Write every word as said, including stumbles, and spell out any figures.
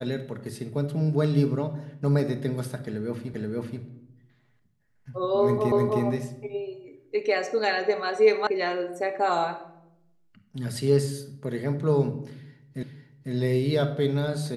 a leer, porque si encuentro un buen libro, no me detengo hasta que le veo fin, que le veo fin. ¿Me enti- me Oh, entiendes? y te quedas con ganas de más y de más, que ya se acaba. Así es. Por ejemplo, leí apenas